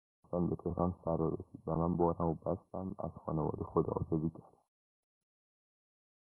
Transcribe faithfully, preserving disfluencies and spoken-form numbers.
من به تهران فرا رسید و من بارم و بستم از خانواده خداحافظی کردم.